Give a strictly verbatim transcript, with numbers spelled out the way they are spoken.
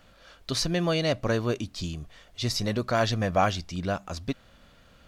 To se mimo jiné projevuje i tím, že si nedokážeme vážit jídla a zbyt